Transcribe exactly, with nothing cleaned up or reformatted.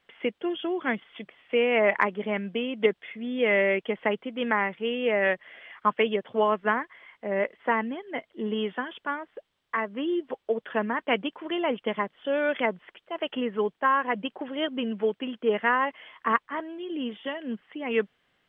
c'est toujours un succès euh, à Granby depuis euh, que ça a été démarré, euh, en fait, il y a trois ans. Euh, ça amène les gens, je pense, à vivre autrement, puis à découvrir la littérature, à discuter avec les auteurs, à découvrir des nouveautés littéraires, à amener les jeunes aussi. Il y a